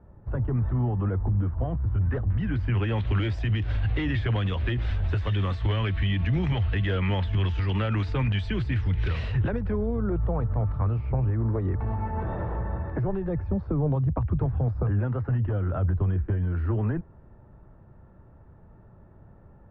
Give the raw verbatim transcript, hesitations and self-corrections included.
Cinquième tour de la Coupe de France, ce derby de Sévrier entre le F C B et les Chambres-Niortais. Ça sera demain soir et puis du mouvement également à suivre dans ce journal au sein du C O C Foot. La météo, le temps est en train de changer, vous le voyez. Journée d'action ce vendredi partout en France. L'intersyndicale appelait en effet à une journée